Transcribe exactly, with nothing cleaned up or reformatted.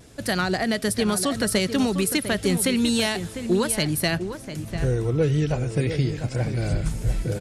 على أن تسليم السلطة سيتم بصفة سلمية وسلسة. والله هي لحظة تاريخية.